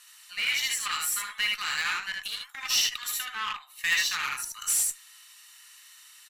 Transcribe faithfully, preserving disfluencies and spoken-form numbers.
legislação declarada inconstitucional, fecha aspas.